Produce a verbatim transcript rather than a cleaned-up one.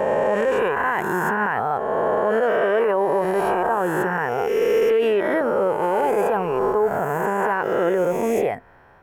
啊已经满了，我们的河流、我们的渠道已经满了，所以任何额外的降雨都可能增加河流的风险。